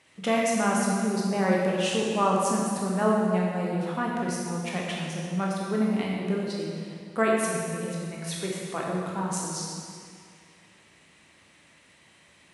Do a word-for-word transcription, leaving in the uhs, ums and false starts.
James Marsden, who was married but a short while since to a Melbourne young lady of high personal attractions and most winning amiability, great sympathy has been expressed by all classes.